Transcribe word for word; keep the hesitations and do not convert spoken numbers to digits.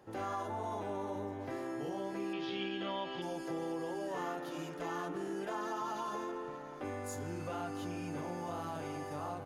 もみじの心は北村椿の愛か